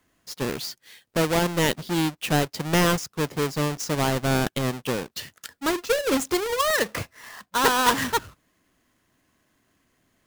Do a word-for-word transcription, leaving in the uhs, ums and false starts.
the one that he tried to mask with his own saliva and dirt. My genius didn't work. Uh,